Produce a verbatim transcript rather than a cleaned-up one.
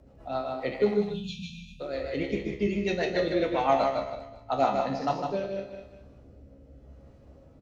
ഏറ്റവും എനിക്ക് കിട്ടിയിരിക്കുന്ന ഏറ്റവും വലിയൊരു പാഠമാണ് അതാണ്. നമുക്ക്